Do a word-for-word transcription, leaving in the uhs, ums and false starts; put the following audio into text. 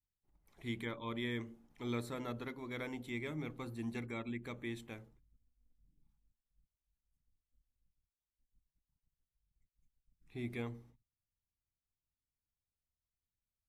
ठीक है, और ये लहसुन अदरक वगैरह नहीं चाहिए क्या? मेरे पास जिंजर गार्लिक का पेस्ट है। ठीक है।